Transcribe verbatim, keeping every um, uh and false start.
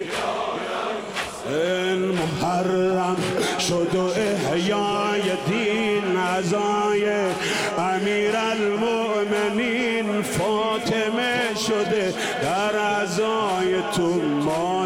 المحرم شد و احیای دین عزای امیر المؤمنین فاطمه شده در عزای تو ما